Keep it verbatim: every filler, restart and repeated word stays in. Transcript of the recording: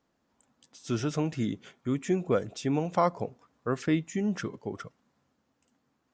此时层体由菌管及毛发孔而非菌褶构成。